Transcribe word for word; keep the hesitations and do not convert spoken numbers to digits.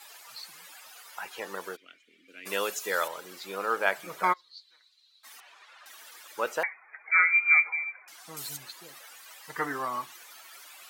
I can't remember his last name, but I know it's Daryl, and he's the owner of Vacuum Trucks. What's that? I could be wrong.